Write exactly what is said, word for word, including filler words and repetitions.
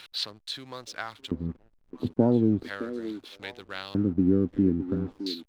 some two months afterward, the paragraph made the round of the European press.